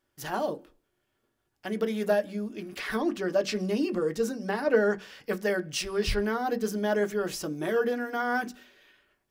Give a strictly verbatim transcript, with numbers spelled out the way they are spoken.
is help. Anybody that you encounter, that's your neighbor. It doesn't matter if they're Jewish or not. It doesn't matter if you're a Samaritan or not.